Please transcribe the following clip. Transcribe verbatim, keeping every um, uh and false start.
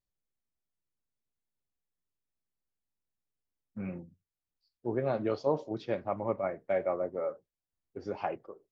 嗯，我跟你讲，有时候浮潜他们会把你带到那个就是海龟